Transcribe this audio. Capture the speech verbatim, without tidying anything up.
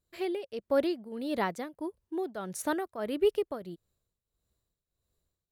ହେଲେ ଏପରି ଗୁଣୀ ରାଜାଙ୍କୁ ମୁଁ ଦଂଶନ କରିବି କିପରି?